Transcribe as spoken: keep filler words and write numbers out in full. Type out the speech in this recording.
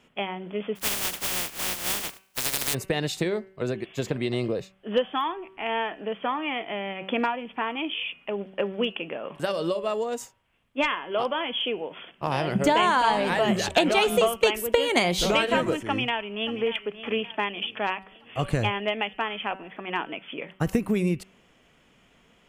and this is in Spanish too, or is it just going to be in English? The song, uh, the song uh, came out in Spanish a, a week ago. Is that what Loba was? Yeah, Loba oh. is she-wolf. Oh, I haven't heard that. Song, and J C speaks Spanish. The next album is coming out in English with three Spanish tracks. Okay. And then my Spanish album is coming out next year. I think we need...